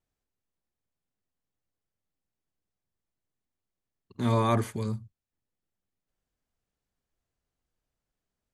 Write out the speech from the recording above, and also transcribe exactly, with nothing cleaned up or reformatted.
اه عارفه ده.